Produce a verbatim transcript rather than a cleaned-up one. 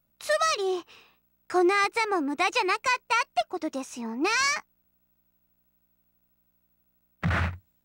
つまりこのあざも無駄じゃなかったってことですよね。